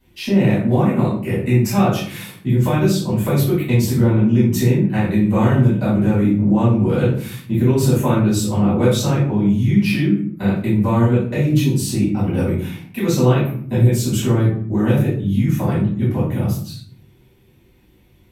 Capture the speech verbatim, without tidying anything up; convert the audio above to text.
share, why not get in touch? You can find us on Facebook, Instagram, and LinkedIn at Environment Abu Dhabi, one word. You can also find us on our website or YouTube at Environment Agency Abu Dhabi. Give us a like and hit subscribe wherever you find your podcasts.